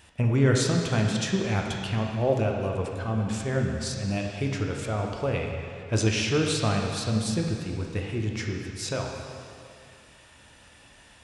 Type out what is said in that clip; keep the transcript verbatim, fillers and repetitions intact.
And we are sometimes too apt to count all that love of common fairness and that hatred of foul play as a sure sign of some sympathy with the hated truth itself.